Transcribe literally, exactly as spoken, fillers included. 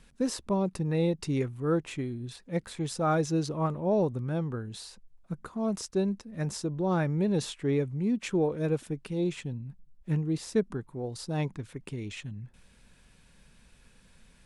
This spontaneity of virtues exercises on all the members a constant and sublime ministry of mutual edification and reciprocal sanctification.